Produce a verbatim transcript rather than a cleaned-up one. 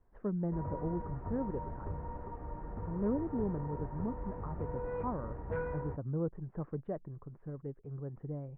for men of the old conservative type. A learned woman was as much an object of horror as is a militant suffragette in conservative England today.